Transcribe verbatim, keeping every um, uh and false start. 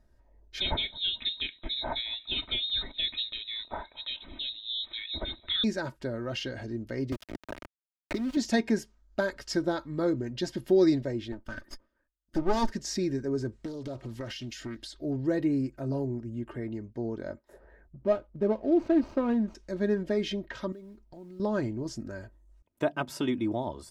After Russia had invaded, can you just take us back to that moment, just before the invasion, in fact? The world could see that there was a build-up of Russian troops already along the Ukrainian border, but there were also signs of an invasion coming online, wasn't there? There absolutely was.